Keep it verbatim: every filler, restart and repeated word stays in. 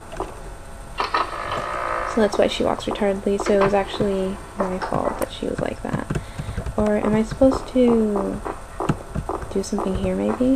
So that's why she walks retardedly, so it was actually my fault that she was like that. Or am I supposed to do something here maybe?